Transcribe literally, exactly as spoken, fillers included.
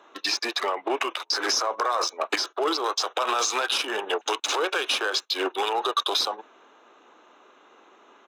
действительно будут целесообразно использоваться по назначению. Вот в этой части много кто сомневается.